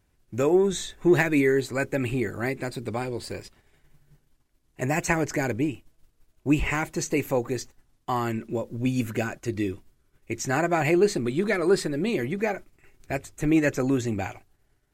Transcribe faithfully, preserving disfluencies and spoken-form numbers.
Those who have ears, let them hear, right? That's what the Bible says. And that's how it's got to be. We have to stay focused on what we've got to do. It's not about, hey, listen, but you got to listen to me, or you got to, that's, to me, that's a losing battle.